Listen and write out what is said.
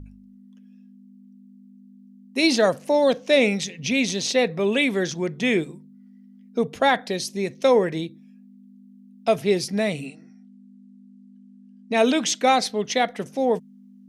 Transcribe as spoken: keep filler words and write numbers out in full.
These are four things Jesus said believers would do who practice the authority of his name. Now, Luke's Gospel, chapter four,